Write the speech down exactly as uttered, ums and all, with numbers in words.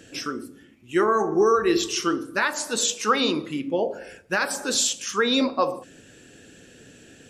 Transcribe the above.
truth. Your word is truth. That's the stream, people. That's the stream of